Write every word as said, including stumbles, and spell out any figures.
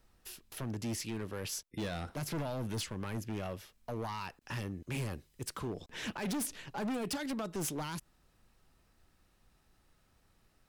f- from the D C universe. Yeah. That's what all of this reminds me of a lot. And man, it's cool. I just, I mean, I talked about this last